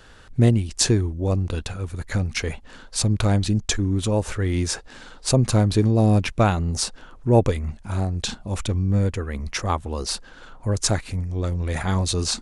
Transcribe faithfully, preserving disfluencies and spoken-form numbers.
Many, too, wandered over the country, sometimes in twos or threes, sometimes in large bands, robbing and often murdering travellers, or attacking lonely houses.